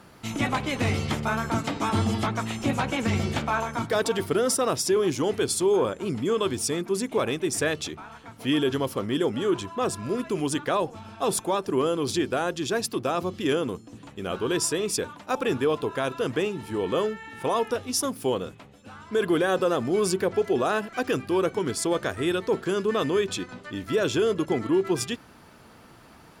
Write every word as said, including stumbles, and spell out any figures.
Cátia de França nasceu em João Pessoa em mil novecentos e quarenta e sete. Filha de uma família humilde, mas muito musical, aos quatro anos de idade já estudava piano e na adolescência aprendeu a tocar também violão, flauta e sanfona. Mergulhada na música popular, a cantora começou a carreira tocando na noite e viajando com grupos de